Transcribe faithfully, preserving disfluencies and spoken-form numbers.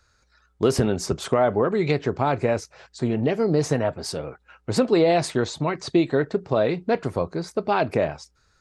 Listen and subscribe wherever you get your podcasts so you never miss an episode. Or simply ask your smart speaker to play Metrofocus, the podcast.